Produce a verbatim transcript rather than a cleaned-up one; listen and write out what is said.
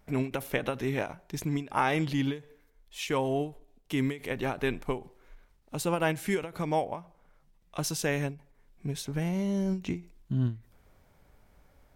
nogen, der fatter det her. Det er sådan min egen lille, sjove gimmick, at jeg har den på. Og så var der en fyr, der kom over, og så sagde han, mister Vanjie. Mm.